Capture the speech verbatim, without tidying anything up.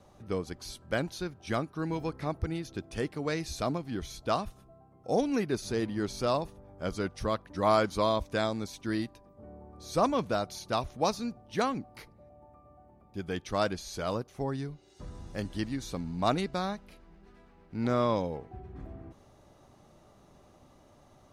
those expensive junk removal companies to take away some of your stuff, only to say to yourself as a truck drives off down the street, some of that stuff wasn't junk. Did they try to sell it for you and give you some money back? No.